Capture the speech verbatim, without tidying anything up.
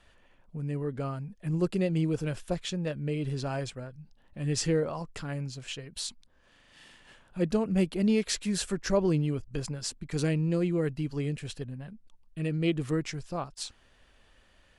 when they were gone, and looking at me with an affection that made his eyes red, and his hair all kinds of shapes. I don't make any excuse for troubling you with business, because I know you are deeply interested in it, and it may divert your thoughts.